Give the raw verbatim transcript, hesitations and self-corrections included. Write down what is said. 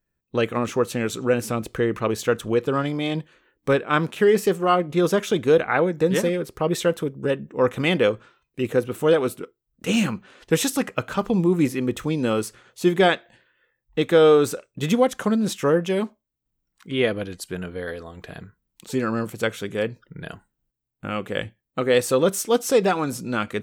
like Arnold Schwarzenegger's Renaissance period probably starts with The Running Man. But I'm curious if Raw Deal is actually good. I would then yeah. say it probably starts with Red or Commando, because before that was, damn, there's just like a couple movies in between those. So you've got, it goes, did you watch Conan the Destroyer, Joe? Yeah, but it's been a very long time. So you don't remember if it's actually good? No. Okay. Okay, so let's let's say that one's not good.